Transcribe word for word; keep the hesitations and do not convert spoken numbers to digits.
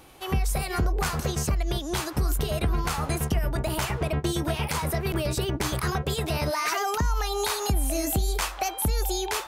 Sitting on the wall, please try to make me the coolest kid of them all. This girl with the hair better beware, cause everywhere she be, I'ma be there like, hello, my name is Susie. That's Susie with